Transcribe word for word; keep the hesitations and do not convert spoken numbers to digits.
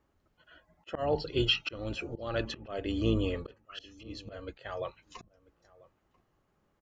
Charles H. Jones wanted to buy the Union but was refused by McCallum.